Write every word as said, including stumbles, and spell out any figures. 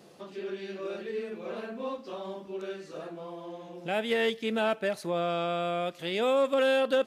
La vieille qui m'aperçoit crie au voleur de